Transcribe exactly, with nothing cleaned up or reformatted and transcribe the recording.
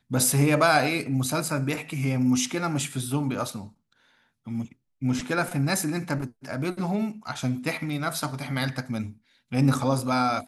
بس هي بقى ايه، المسلسل بيحكي هي المشكلة مش في الزومبي اصلا. الم- المشكلة في الناس اللي انت بتقابلهم عشان تحمي نفسك وتحمي عيلتك منهم، لان خلاص بقى